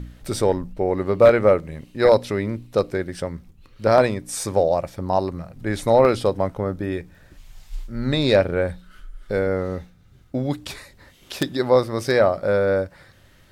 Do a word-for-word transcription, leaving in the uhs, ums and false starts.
såld på Oliver Berg-värvningen. Jag tror inte att det är liksom, det här är inget svar för Malmö. Det är snarare så att man kommer bli mer eh, ok, vad ska man säga, eh,